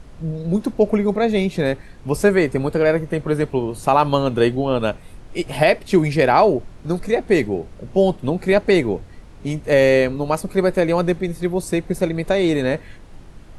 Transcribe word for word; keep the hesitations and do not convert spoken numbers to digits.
muito pouco ligam pra gente, né? Você vê, tem muita galera que tem, por exemplo, salamandra, iguana, e réptil em geral, não cria apego. Ponto, não cria apego. E, é, no máximo que ele vai ter ali é uma dependência de você, porque você alimenta ele, né?